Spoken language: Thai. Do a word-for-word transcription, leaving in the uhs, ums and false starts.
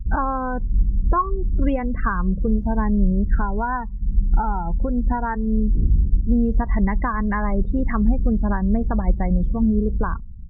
เอ่อต้องเรียนถามคุณสรัญนี้ค่ะว่าเอ่อคุณสรัญมีสถานการณ์อะไรที่ทำให้คุณสรัญไม่สบายใจในช่วงนี้หรือเปล่า